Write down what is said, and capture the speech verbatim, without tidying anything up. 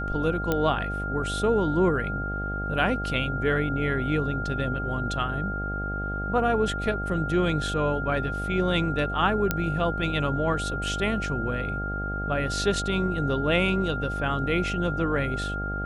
political life were so alluring that I came very near yielding to them at one time, but I was kept from doing so by the feeling that I would be helping in a more substantial way by assisting in the laying of the foundation of the race